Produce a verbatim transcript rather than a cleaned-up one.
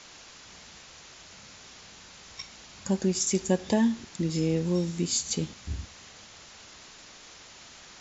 Как ввести кота, где его ввести?